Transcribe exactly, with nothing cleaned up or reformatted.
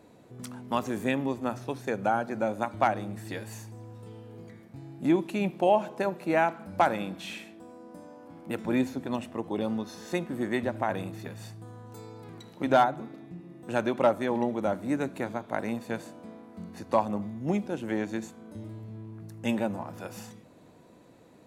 Nós vivemos na sociedade das aparências. E o que importa é o que é aparente. E é por isso que nós procuramos sempre viver de aparências. Cuidado, já deu para ver ao longo da vida que as aparências se tornam muitas vezes enganosas.